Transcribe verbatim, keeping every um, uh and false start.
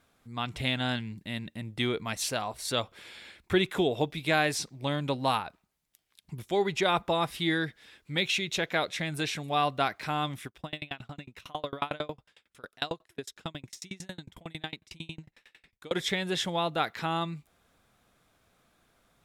Montana and, and, and do it myself. So pretty cool. Hope you guys learned a lot. Before we drop off here, make sure you check out transition wild dot com if you're planning on hunting Colorado for elk this coming season in twenty nineteen. Go to transition wild dot com.